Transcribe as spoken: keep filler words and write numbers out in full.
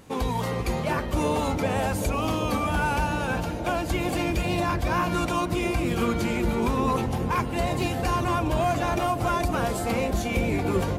E a culpa é sua. Antes embriagado do que iludido, acreditar no amor já não faz mais sentido.